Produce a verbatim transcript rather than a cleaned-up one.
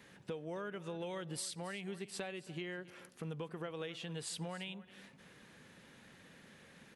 The word of the Lord this morning. Who's excited to hear from the book of Revelation this morning?